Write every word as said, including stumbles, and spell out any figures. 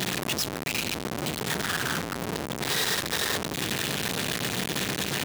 just pain.